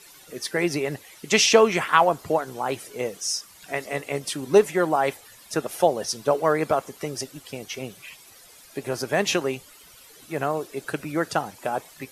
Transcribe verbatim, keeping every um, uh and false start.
It's crazy. And it just shows you how important life is. And, and, and to live your life to the fullest. And don't worry about the things that you can't change. Because eventually, you know, it could be your time. God